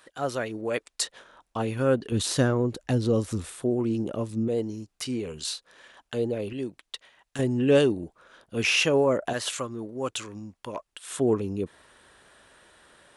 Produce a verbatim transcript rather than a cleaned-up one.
As I wept, I heard a sound as of the falling of many tears, and I looked, and lo, a shower as from a watering pot falling